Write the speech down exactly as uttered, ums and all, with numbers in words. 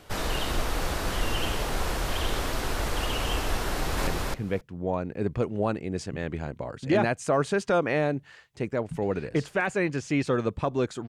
Convict one and put one innocent man behind bars. Yeah. And that's our system, and take that for what it is. It's fascinating to see sort of the public's